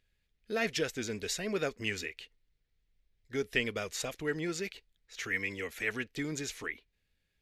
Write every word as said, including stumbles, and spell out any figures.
Life just isn't the same without music. Good thing about software music, streaming your favorite tunes is free.